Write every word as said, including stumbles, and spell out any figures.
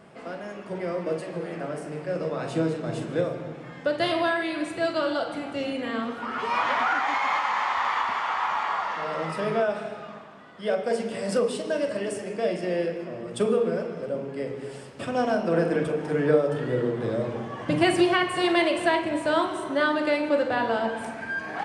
많은 공연, 멋진 공연이 남았으니까 너무 아쉬워하지 마시고요. But don't worry, we still got a lot to do now. 어, 저희가 이 앞까지 계속 신나게 달렸으니까 이제 어, 조금은 여러분께 편안한 노래들을 좀 들려드리려고 그래요. Because we had so many exciting songs, now we're going for the ballads.